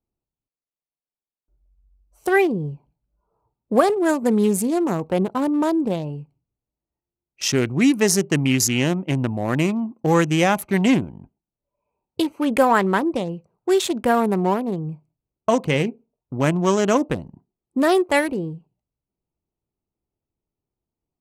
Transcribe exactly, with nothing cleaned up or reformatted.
three. When will the museum open on Monday? Should we visit the museum in the morning or the afternoon? If we go on Monday, we should go in the morning. Okay. When will it open? nine thirty.